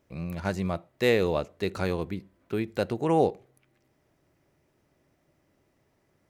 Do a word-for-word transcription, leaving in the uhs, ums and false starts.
うん、始まって終わって火曜日といったところを